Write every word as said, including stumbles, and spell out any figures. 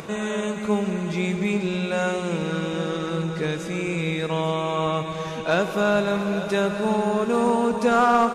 منكم جبلا كثيرا أفلم تكونوا تعقلون